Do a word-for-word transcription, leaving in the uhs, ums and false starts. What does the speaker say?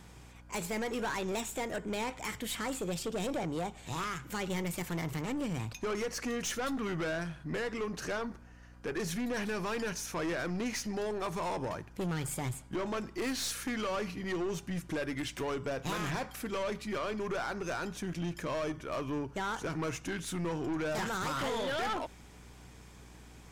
Als wenn man über einen lästern und merkt, ach du Scheiße, der steht ja hinter mir. Ja. Weil die haben das ja von Anfang an gehört. Ja, jetzt gilt Schwamm drüber. Merkel und Trump, das ist wie nach einer Weihnachtsfeier am nächsten Morgen auf der Arbeit. Wie meinst du das? Ja, man ist vielleicht in die Roastbeefplatte gestolpert. Ja. Man hat vielleicht die ein oder andere Anzüglichkeit. Also, ja. Sag mal, stillst du noch oder... Ja, hallo.